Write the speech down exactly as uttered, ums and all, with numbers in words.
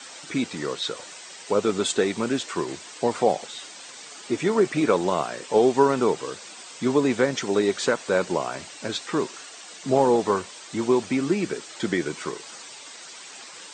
Repeat to yourself whether the statement is true or false. If you repeat a lie over and over, you will eventually accept that lie as truth. Moreover, you will believe it to be the truth.